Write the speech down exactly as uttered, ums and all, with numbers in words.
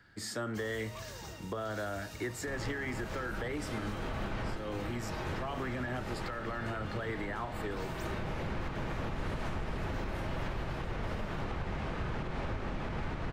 someday, but uh, it says here he's a third baseman, so he's probably going to have to start learning how to play the outfield.